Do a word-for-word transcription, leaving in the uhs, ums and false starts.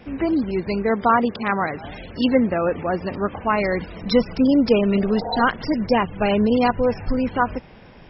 been using their body cameras, even though it wasn't required. Justine Damond was shot to death by a Minneapolis police officer.